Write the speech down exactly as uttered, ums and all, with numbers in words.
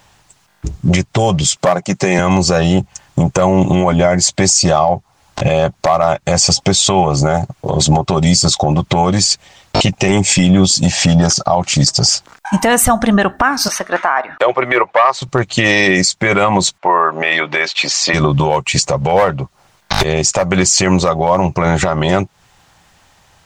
de todos, para que tenhamos aí, então, um olhar especial é, para essas pessoas, né? Os motoristas, condutores que têm filhos e filhas autistas. Então esse é um primeiro passo, secretário? É um primeiro passo porque esperamos, por meio deste selo do Autista a Bordo, é, estabelecermos agora um planejamento